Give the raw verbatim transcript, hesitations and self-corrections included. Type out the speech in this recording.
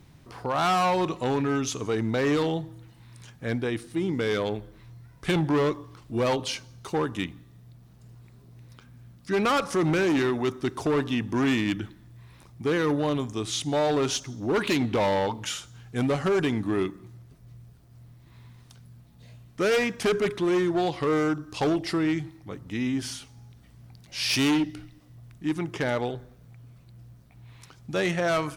proud owners of a male and a female Pembroke Welsh Corgi. If you're not familiar with the Corgi breed, they are one of the smallest working dogs in the herding group. They typically will herd poultry like geese, sheep, even cattle. They have